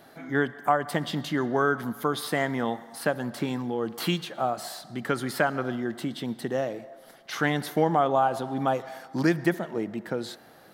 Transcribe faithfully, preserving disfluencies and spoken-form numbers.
your, our attention to your word from First Samuel seventeen, Lord. Teach us, because we sat under your teaching today. Transform our lives that we might live differently, because